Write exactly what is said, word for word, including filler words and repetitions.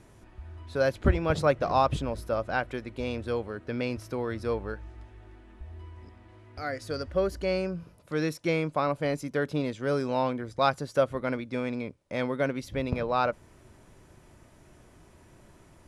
So that's pretty much like the optional stuff after the game's over, the main story's over. Alright, so the post-game for this game, Final Fantasy thirteen, is really long. There's lots of stuff we're going to be doing, and we're going to be spending a lot of